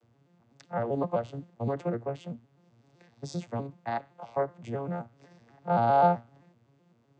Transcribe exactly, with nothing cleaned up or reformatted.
All right, one more question. One more Twitter question. This is from at Harp Jonah. Uh,